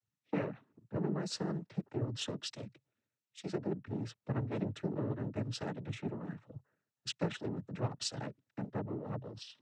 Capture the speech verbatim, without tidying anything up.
Yeah, people might say people on Substack. She's a good piece, but I'm getting too old and decided to shoot a rifle, especially with the drop sight and double wobbles.